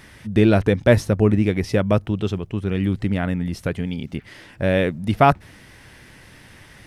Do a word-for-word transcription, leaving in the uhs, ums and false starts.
della tempesta politica che si è abbattuta soprattutto negli ultimi anni negli Stati Uniti. Eh, di fatto